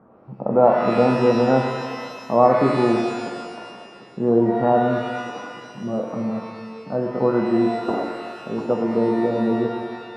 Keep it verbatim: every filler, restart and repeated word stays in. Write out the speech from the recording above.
About the dangerous, a lot of people really have them, but um, I just ordered these a couple of days ago and they just